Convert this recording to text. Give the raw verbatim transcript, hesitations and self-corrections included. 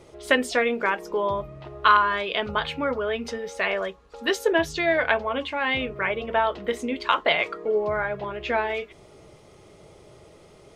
Since starting grad school, I am much more willing to say, like, this semester I want to try writing about this new topic, or I want to try